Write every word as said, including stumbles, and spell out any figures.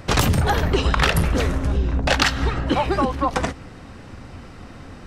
Hostile dropping.